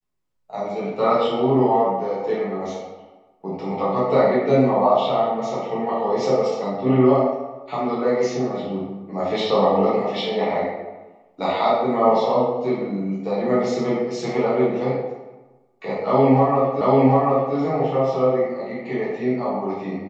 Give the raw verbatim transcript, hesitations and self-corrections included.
انزل ثلاث شهور واقعد ترم مثلا. كنت متقطع جدا، ما بعرفش اعمل مثلا فورمه كويسه، بس كان طول الوقت الحمد لله جسمي مشدود، ما فيش ترهلات، ما فيش اي حاجه. لحد ما وصلت ال- تقريبا الصيف الصيف اللي قبل اللي فات. كانت اول مره اول مره التزم، وفي نفس الوقت اجيب كرياتين او بروتين.